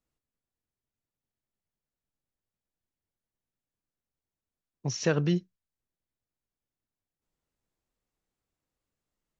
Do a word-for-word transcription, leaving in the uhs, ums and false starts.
En Serbie?